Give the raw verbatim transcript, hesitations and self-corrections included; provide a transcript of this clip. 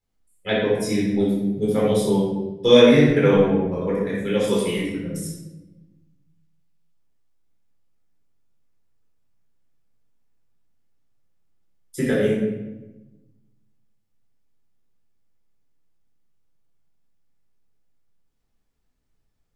Algo así muy, muy famoso. Todavía, pero me acuerdo que fue en los dos mil, me parece. Sí, también.